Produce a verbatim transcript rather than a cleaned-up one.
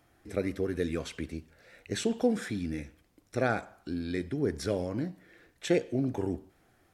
traditori degli ospiti, e sul confine tra le due zone c'è un gruppo